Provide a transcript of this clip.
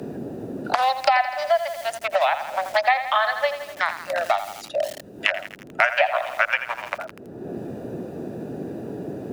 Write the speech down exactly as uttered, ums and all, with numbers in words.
Um, that means that it's supposed to be the last one. Like, I honestly do not care about these two. Yeah, I think, yeah. I think we're moving on.